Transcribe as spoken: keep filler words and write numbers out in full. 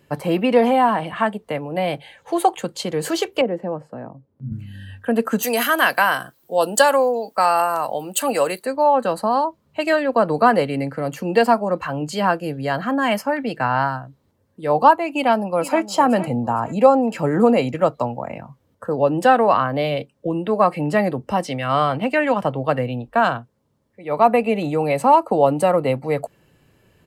대비를 해야 하기 때문에 후속 조치를 수십 개를 세웠어요. 음. 그런데 그 중에 하나가 원자로가 엄청 열이 뜨거워져서 해결료가 녹아내리는 그런 중대 사고를 방지하기 위한 하나의 설비가 여과백이라는 걸 설치하면 된다. 이런 결론에 이르렀던 거예요. 그 원자로 안에 온도가 굉장히 높아지면 해결료가 다 녹아내리니까 그 여과배기를 이용해서 그 원자로 내부에